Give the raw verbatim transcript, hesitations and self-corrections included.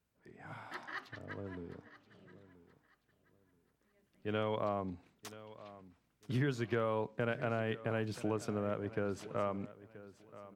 Yeah. Hallelujah. You know, um, you know, um, years ago, and I and I and I just listened to that because um,